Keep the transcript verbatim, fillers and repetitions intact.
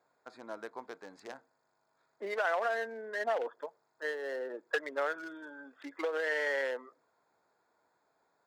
nacional de competencia? Y ahora en, en agosto eh, terminó el ciclo de